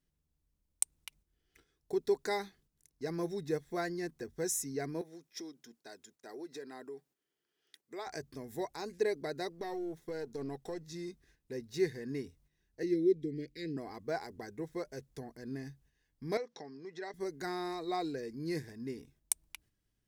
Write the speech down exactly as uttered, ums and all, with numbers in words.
Kotoka yameŋudzeƒea nye teƒe si yameŋu tso dutadutawo dzena ɖo. Blaetɔ̃ vɔ adre gbadagbawo ƒe dɔnɔkɔdzi le dziehe nɛ eye wo dome anɔ abe agbadroƒe etɔ̃ ene. Melkom nudzraƒe gã la le nyiehe nɛ.